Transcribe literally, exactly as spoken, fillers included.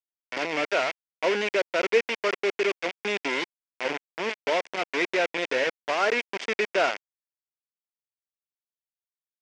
ನನ್ನ ಮಗ ಅವನೀಗ ತರಬೇತಿ ಪಡ್ಕೋತಿರೋ ಕಂಪ್ನಿಲಿ ಅವನು ಬಾಸ್ನ ಭೇಟಿ ಆದ್ಮೇಲೆ ಭಾರಿ ಖುಷಿಲಿದ್ದ.